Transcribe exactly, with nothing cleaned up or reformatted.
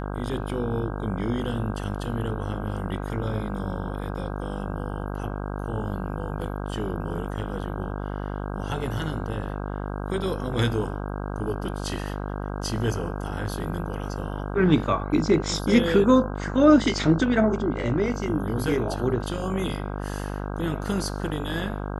이제 조금 유일한 장점이라고 하면 리클라이너에다가 뭐 팝콘, 뭐 맥주 뭐 이렇게 해가지고 뭐 하긴 하는데, 그래도 아무래도 그것도 집 집에서 다 할 수 있는 거라서. 그러니까 이제 이제 그것 그것이 장점이라고 하기 좀 애매해진 요새 게 와버렸죠. 장점이 그냥 큰 스크린에